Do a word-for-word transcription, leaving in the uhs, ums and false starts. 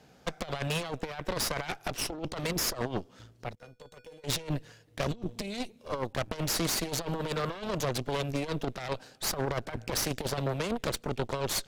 que venir al teatre serà absolutament segur. Per tant, tota aquella gent que dubti o que pensi si és el moment o no, doncs els podem dir en total seguretat que sí que és el moment, que els protocols